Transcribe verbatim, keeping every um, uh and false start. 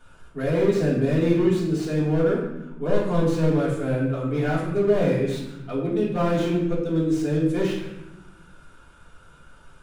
Rays and man-eaters in the same order? Well, Conseil, my friend, on behalf of the rays, I wouldn't advise you to put them in the same fish